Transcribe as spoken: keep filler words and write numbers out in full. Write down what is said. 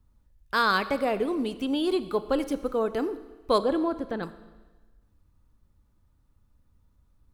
ఆ ఆటగాడు మితిమీరి గొప్పలు చెప్పుకోవటం పొగరుమోతుతనం.